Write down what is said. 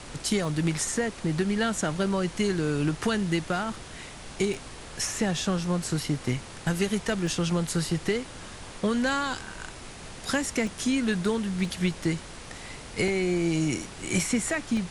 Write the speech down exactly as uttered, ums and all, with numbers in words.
en deux mille sept, mais deux mille un, ça a vraiment été le, le point de départ. Et c'est un changement de société, un véritable changement de société. On a presque acquis le don d'ubiquité. Et, et c'est ça qui